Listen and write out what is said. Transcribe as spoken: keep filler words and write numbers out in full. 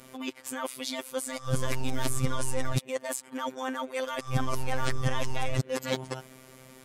We snel for shit for say was a game I see no sin or get this no one I will like him or get out that I got it.